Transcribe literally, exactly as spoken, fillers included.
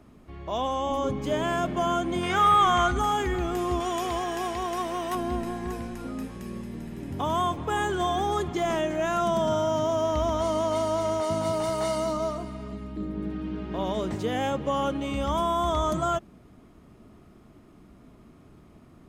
ọ̀jẹ̀bọ ni Ọlọ́run ọpẹ́ ló ń jẹrẹ o ọ̀jẹ̀bọ ni Ọlọ́run.